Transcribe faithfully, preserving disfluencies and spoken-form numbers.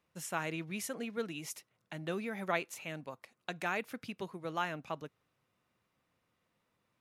Society recently released a Know Your Rights Handbook, a guide for people who rely on public